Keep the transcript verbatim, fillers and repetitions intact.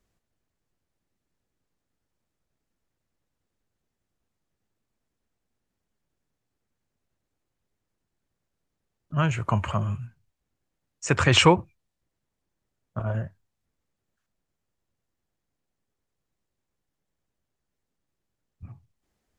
Ouais, je comprends. C'est très chaud. Ouais.